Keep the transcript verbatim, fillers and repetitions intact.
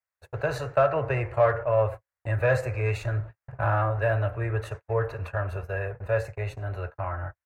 But this that'll be part of the investigation uh, then that we would support in terms of the investigation into the coroner.